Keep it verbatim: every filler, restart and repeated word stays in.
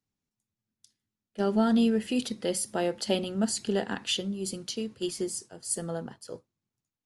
Galvani refuted this by obtaining muscular action using two pieces of similar metal.